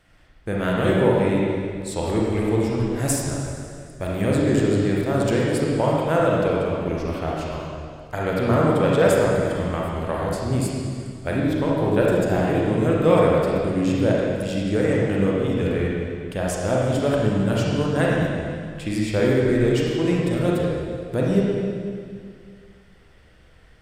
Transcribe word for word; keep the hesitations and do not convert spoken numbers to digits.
به معنای واقعی صاحب پول خودشون هستن و نیازی به اجازه گرفتن از جایی مثل بانک ندارن تا بتونن پولشون خرج کنن. البته من متوجه هستم که بیت کوین مفهوم راحتی نیست، ولی بیت کوین قدرت تغییر دنیا رو داره و تکنولوژی و ویژگی‌های انقلابی داره که از قبل هیچ وقت نمونه‌شون رو ندیدیم. چیزی شبیه به پیدایش خود اینترنته، ولی